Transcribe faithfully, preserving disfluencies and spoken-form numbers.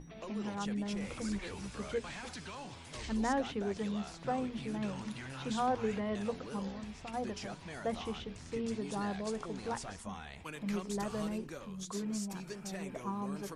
in her unknown finishing position. And now she was in a strange lane. She hardly dared look upon one side of her, lest she should see the diabolical blacksmith in his leathern apron grinning at her with arms